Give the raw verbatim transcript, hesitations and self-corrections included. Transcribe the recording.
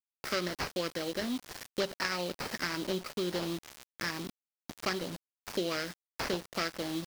permits for building without um, including um, funding for safe parking